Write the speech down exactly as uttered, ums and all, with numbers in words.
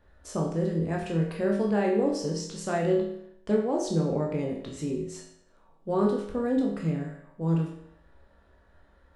Consulted and after a careful diagnosis decided there was no organic disease. Want of parental care, want of